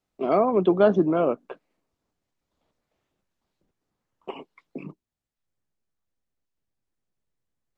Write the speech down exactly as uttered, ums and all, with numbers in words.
اه، ما توجعش دماغك.